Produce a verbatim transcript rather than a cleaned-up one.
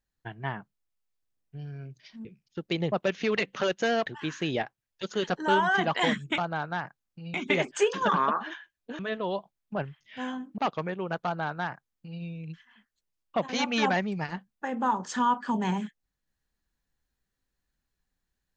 นั้นน่ะอืมคือปีหนึ่งมันเป็นฟิลเด็กเพอร์เจอร์ถึงปีสี่อ่ะก็คือจะปเลิลื้มทีศ ละคนตอนนั้นอ่ะอืมเปลี่ยน จริงเหรอไม่รู้เหมือนเออบอกก็ไม่รู้นะตอนนั้นอ่ะอืมของพี่มีแล้วเราเราไหมมีไหมไปบอกชอบเขาไหม